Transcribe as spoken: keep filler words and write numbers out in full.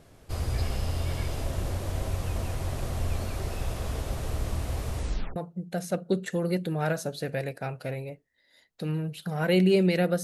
हम अपना सब कुछ छोड़ के तुम्हारा सबसे पहले काम करेंगे। तुम्हारे लिए मेरा बस